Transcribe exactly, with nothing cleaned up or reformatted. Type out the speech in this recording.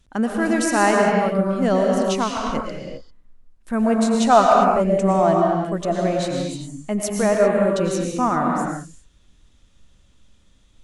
On the further side of Northam Hill was a chalk pit, from which chalk had been drawn for generations and spread over adjacent farms.